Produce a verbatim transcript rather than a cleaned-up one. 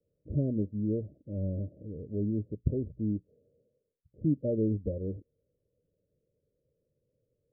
time of year uh, where you're supposed to treat others better.